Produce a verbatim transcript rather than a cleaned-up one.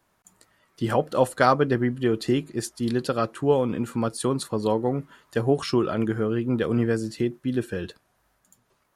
Die Hauptaufgabe der Bibliothek ist die Literatur- und Informationsversorgung der Hochschulangehörigen der Universität Bielefeld.